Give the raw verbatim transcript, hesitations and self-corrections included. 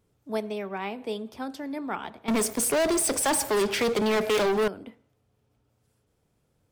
When they arrive, they encounter Nimrod, and his facilities successfully treat the near-fatal wound.